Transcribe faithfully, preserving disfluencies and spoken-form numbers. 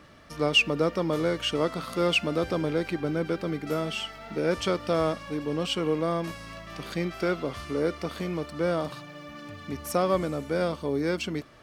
להשמדת עמלק, שרק אחרי השמדת עמלק ייבנה בית המקדש. בעת שאתה, ריבונו של עולם, תכין טבח, לעת תכין מטבח, מצר המנבח, האויב שמתנבח